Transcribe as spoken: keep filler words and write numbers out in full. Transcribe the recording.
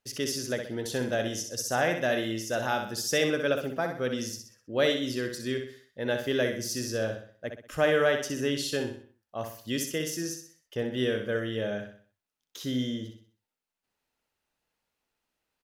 use cases like you mentioned that is aside, that is that have the same level of impact, but is way easier to do. And I feel like this is a like prioritization of use cases can be a very uh, key